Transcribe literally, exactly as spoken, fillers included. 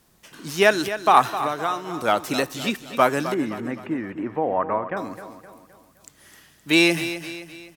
Hjälpa varandra till ett djupare liv med Gud i vardagen. Vi